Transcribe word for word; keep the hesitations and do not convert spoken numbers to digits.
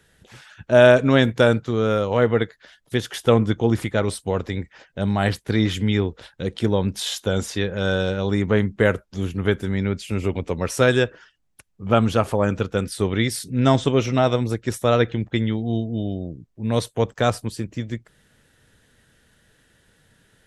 Uh, no entanto, uh, Højbjerg fez questão de qualificar o Sporting a mais de três mil quilómetros de distância, uh, ali bem perto dos noventa minutos no jogo contra o Marselha. Vamos já falar, entretanto, sobre isso. Não sobre a jornada, vamos aqui acelerar aqui um bocadinho o, o, o nosso podcast, no sentido de que